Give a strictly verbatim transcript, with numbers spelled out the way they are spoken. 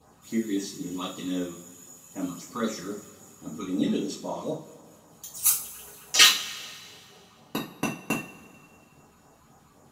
Curious, you'd like to know how much pressure I'm putting into this bottle.